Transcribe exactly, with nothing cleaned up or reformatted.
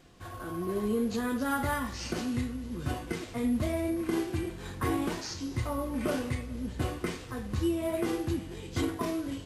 A million times I've asked you, and then I asked you over again.